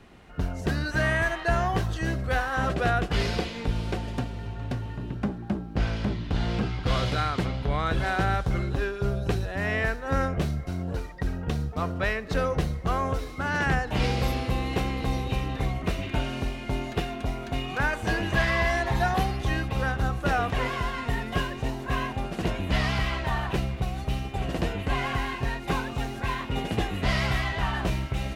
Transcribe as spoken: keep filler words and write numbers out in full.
Susanna, don't you cry about me, 'cause I'm going up in Louisiana, my banjo on my knee. Now Susanna, don't you cry about me.